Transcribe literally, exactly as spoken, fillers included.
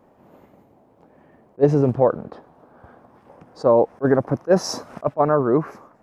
This is important. So we're going to put this up on our roof.